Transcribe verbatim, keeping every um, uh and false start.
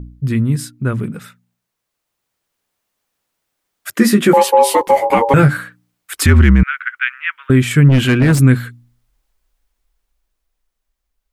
Денис Давыдов. В тысяча восьмисотых годах, в те времена, когда не было еще ни железных,